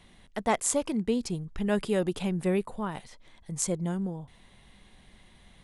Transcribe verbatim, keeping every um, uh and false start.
At that second beating, Pinocchio became very quiet and said no more.